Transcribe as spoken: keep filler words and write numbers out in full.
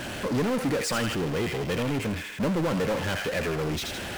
You know, if you get signed to a label, they don't even, number one, they don't have to ever release